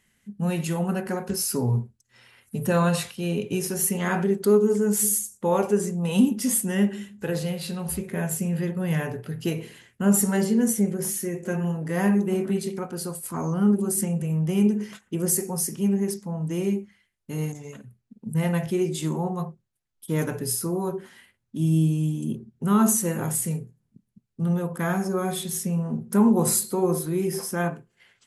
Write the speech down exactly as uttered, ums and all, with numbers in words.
no idioma daquela pessoa. Então, eu acho que isso assim abre todas as portas e mentes, né, para a gente não ficar assim envergonhada, porque, nossa, imagina assim, você tá num lugar e de repente aquela pessoa falando, você entendendo e você conseguindo responder, é, né, naquele idioma que é da pessoa e, nossa, assim, no meu caso, eu acho assim tão gostoso isso, sabe?